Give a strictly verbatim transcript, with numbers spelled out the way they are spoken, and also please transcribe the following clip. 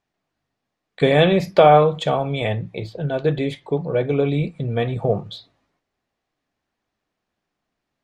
Guyanese-style chow mein is another dish cooked regularly in many homes.